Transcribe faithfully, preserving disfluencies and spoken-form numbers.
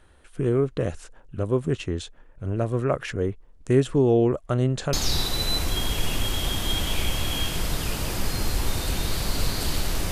fear of death, love of riches, and love of luxury, these were all unintelligible.